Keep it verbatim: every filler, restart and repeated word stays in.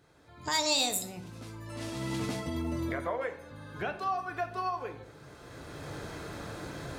Полезли. Готовы? Готовы, готовы!